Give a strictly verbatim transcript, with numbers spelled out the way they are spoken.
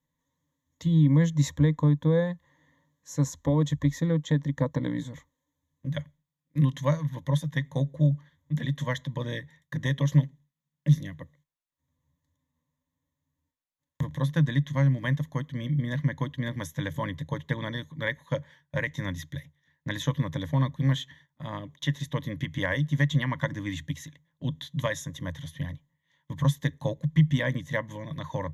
ти имаш дисплей, който е с повече пиксели от четири К телевизор. Да, но това, въпросът е колко, дали това ще бъде, къде е точно, извиня пък. Въпросът е дали това е момента, в който ми минахме, който минахме с телефоните, който те го нарекоха Retina дисплей. Нали, защото на телефона, ако имаш а, четиристотин пи пи ай, ти вече няма как да видиш пиксели от двайсет сантиметра разстояние. Въпросът е колко пи пи ай ни трябва на, на хората.